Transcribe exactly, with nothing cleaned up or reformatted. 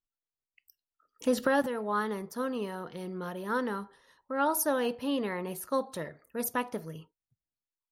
His brother Juan Antonio and Mariano were also a painter and a sculptor, respectively.